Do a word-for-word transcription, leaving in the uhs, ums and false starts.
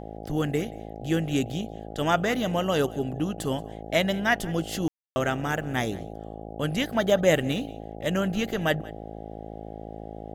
thuonde gi ondiegi, to maberie moloyo kuom duto en ng'at mochung' e aora mar Nile. Ondiek ma jaberni en ondiek ma